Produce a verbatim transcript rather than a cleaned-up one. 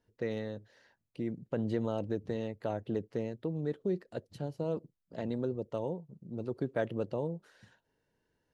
देते हैं, कि पंजे मार देते हैं, काट लेते हैं। तो मेरे को एक अच्छा सा एनिमल बताओ, मतलब कोई पेट बताओ